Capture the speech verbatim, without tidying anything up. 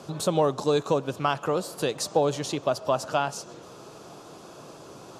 some more glue code with macros to expose your C plus plus class.